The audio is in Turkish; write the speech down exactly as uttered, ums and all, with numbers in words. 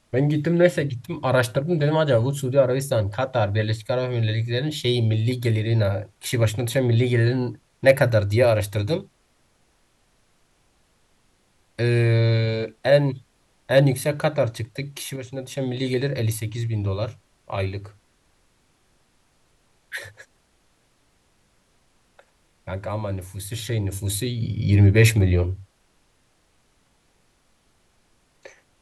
Ben gittim, neyse gittim araştırdım, dedim acaba bu Suudi Arabistan, Katar, Birleşik Arap Emirlikleri'nin şeyi milli geliri ne? Kişi başına düşen milli gelirin ne kadar diye araştırdım. Ee, en en yüksek Katar çıktı. Kişi başına düşen milli gelir elli sekiz bin dolar aylık. Kanka ama nüfusu şey nüfusu yirmi beş milyon.